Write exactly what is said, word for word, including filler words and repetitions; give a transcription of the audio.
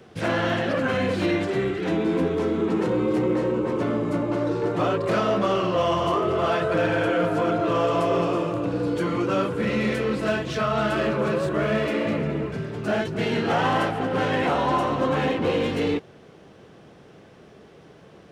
Celebrations to do, but come along, my barefoot love, to the fields that shine with spring. Let me laugh and play all the way knee deep.